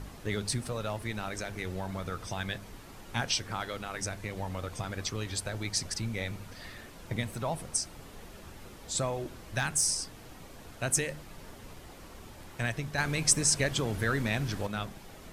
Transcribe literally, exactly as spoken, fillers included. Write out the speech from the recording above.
They go to Philadelphia, not exactly a warm weather climate. At Chicago, not exactly a warm weather climate. It's really just that week sixteen game against the Dolphins. So that's that's it. And I think that makes this schedule very manageable. Now,